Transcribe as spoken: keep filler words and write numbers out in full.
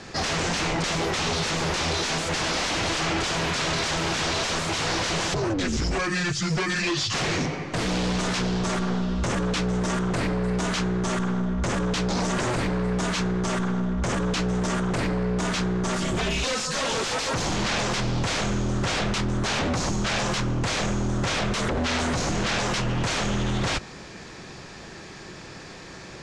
If you're ready, if you're ready, let's go.